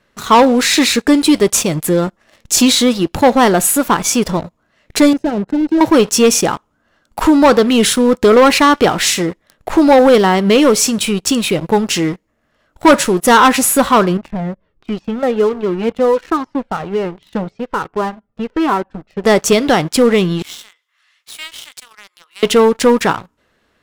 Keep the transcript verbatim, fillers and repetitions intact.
毫无事实根据的谴责，其实已破坏了司法系统，真相终究会揭晓。库莫的秘书德罗莎表示，库莫未来没有兴趣竞选公职。霍楚在二十四号凌晨举行了由纽约州上诉法院首席法官迪菲尔主持的简短就任仪式，宣誓就任纽约州州长。